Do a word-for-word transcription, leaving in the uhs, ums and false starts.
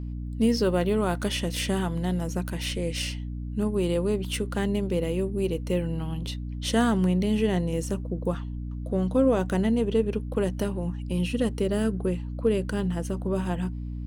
N'izooba ry'orwakashatu shaaha munaana z'akasheeshe. N'obwire bw'ebicu kandi embeera y'obwire terinungi. Shaaha mwenda enjura neeza kugwa. Konka orwakana n'ebiro ebirikukurataho enjura teragwe kureka nihaza kuba hara